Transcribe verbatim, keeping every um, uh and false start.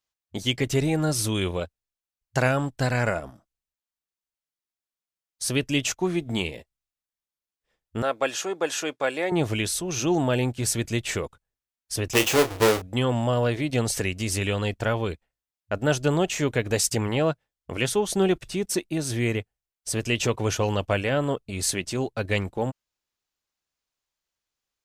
Екатерина Зуева. Трам-тарарам. Светлячку виднее. На большой-большой поляне в лесу жил маленький светлячок. Светлячок был днем мало виден среди зеленой травы. Однажды ночью, когда стемнело, в лесу уснули птицы и звери. Светлячок вышел на поляну и светил огоньком